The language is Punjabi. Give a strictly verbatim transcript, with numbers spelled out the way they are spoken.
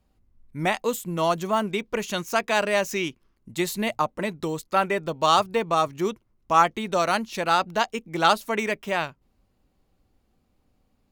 ਮੈਂ ਉਸ ਨੌਜਵਾਨ ਦੀ ਪ੍ਰਸ਼ੰਸਾ ਕਰ ਰਿਹਾ ਸੀ ਜਿਸ ਨੇ ਆਪਣੇ ਦੋਸਤਾਂ ਦੇ ਦਬਾਅ ਦੇ ਬਾਵਜੂਦ ਪਾਰਟੀ ਦੌਰਾਨ ਸ਼ਰਾਬ ਦਾ ਇੱਕ ਗਲਾਸ ਫੜੀ ਰੱਖਿਆ।